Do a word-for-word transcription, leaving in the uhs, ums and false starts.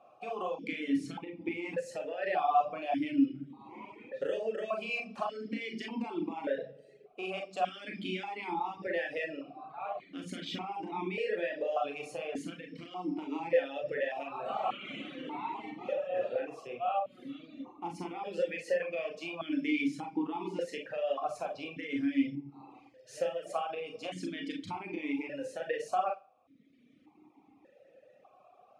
क्यों रोके साने पीर सवारिया अपने हिन रोह रोही थलते जंगल पर यह चार कियारियां अपने हिन असा शाद अमीर वे बाल इसे सारे थाल तगारियां अपने हिन से असा रमज विसरगा जीवन दी साकू रमज सिखा असा जींदे हैं स साडे जिस्म च ठर गए हैं साडे सा